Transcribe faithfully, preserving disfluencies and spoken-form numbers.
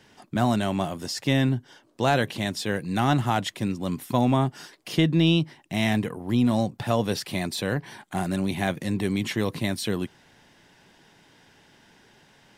melanoma of the skin, bladder cancer, non-Hodgkin's lymphoma, kidney and renal pelvis cancer. Uh, and then we have endometrial cancer.